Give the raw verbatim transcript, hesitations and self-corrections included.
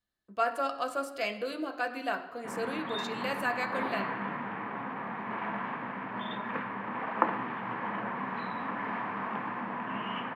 बाचो असो स्टँडूय म्हाका दिला खंयसरूय बशिल्ल्या जाग्या कडल्यान.